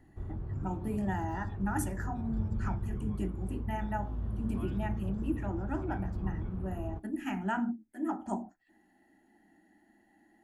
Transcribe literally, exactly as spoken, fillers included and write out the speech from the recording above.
Đầu tiên là nó sẽ không học theo chương trình của Việt Nam đâu. Chương trình Việt Nam thì em biết rồi, nó rất là đặt nặng về tính hàn lâm, tính học thuật.